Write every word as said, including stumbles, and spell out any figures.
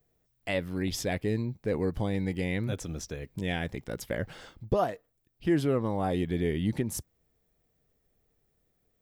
every second that we're playing the game. That's a mistake. Yeah, I think that's fair. But here's what I'm going to allow you to do. You can